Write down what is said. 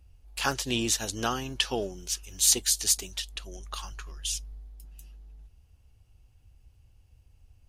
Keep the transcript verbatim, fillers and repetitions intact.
Cantonese has nine tones in six distinct tone contours.